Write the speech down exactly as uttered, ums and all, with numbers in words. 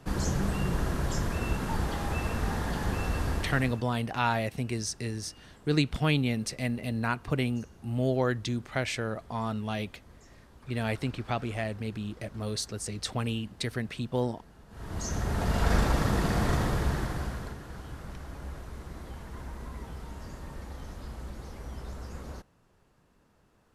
Turning a blind eye, I think, is is really poignant, and and not putting more due pressure on, like, you know, I think you probably had maybe at most, let's say, twenty different people.